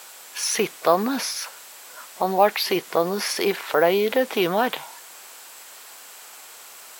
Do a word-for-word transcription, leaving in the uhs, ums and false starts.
sittende. Han ble sittende i flere timer.